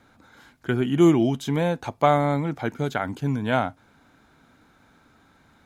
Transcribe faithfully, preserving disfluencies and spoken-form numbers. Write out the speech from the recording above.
그래서 일요일 오후쯤에 답방을 발표하지 않겠느냐.